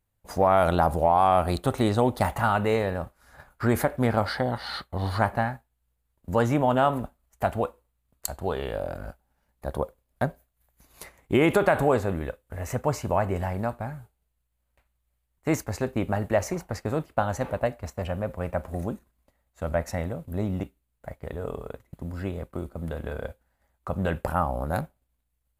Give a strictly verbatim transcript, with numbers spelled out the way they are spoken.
pouvoir l'avoir, et tous les autres qui attendaient, là. J'ai fait mes recherches, j'attends. Vas-y, mon homme, c'est à toi. C'est à toi, euh, c'est à toi. Hein? Il est tout à toi, celui-là. Je ne sais pas s'il va y avoir des line-up, hein? Tu sais, c'est parce que là, tu es mal placé, c'est parce que les autres, ils pensaient peut-être que c'était jamais pour être approuvé, ce vaccin-là. Là, il l'est. Fait que là, tu es obligé un peu comme de le, comme de le prendre, hein?